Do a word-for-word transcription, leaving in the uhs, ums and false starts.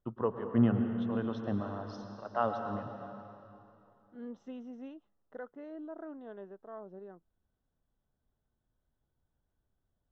tu propia opinión sobre los temas tratados también. Mm, sí, sí, sí. Creo que las reuniones de trabajo serían